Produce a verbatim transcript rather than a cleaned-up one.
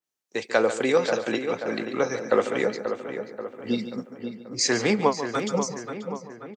escalofríos, las películas, películas de escalofríos, escalofríos, y, y, y es el mismo, es el mismo, es el mismo.